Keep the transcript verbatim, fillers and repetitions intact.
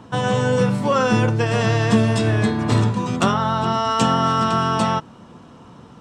fuerte.